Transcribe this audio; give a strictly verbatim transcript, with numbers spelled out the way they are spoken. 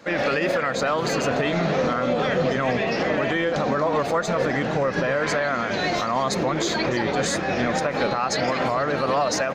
We have belief in ourselves as a team, and you know we do. We're, we're fortunate enough to have good core players there, and an honest bunch who just you know stick to the task and work hard. We have a lot of self